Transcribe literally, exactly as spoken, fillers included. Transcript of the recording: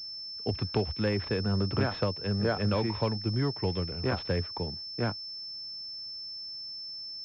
op de tocht leefde en aan de druk ja. zat. En, ja, en ook gewoon op de muur klodderde ja. als het even kon. Ja.